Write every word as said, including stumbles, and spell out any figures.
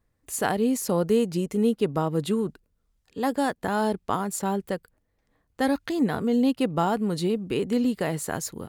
سارے سودے جیتنے کے باوجود لگاتار پانچ سال تک ترقی نہ ملنے کے بعد مجھے بے دلی کا احساس ہوا۔